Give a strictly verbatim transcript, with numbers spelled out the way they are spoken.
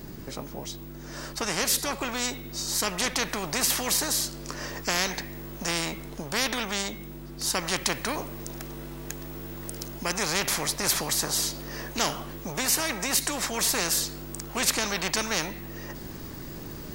force. So the headstock will be subjected to these forces and the bed will be subjected to by the rate force, these forces. Now beside these two forces which can be determined,